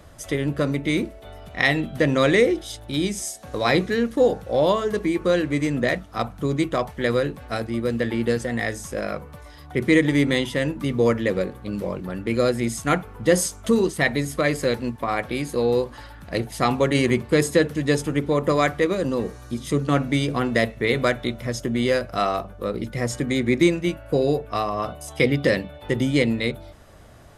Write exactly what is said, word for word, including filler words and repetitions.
steering committee, and the knowledge is vital for all the people within that up to the top level, uh, even the leaders, and as uh, repeatedly we mentioned, the board level involvement, because it's not just to satisfy certain parties, or if somebody requested to just to report or whatever. No, it should not be on that way, but it has to be a uh, it has to be within the core uh, skeleton, the D N A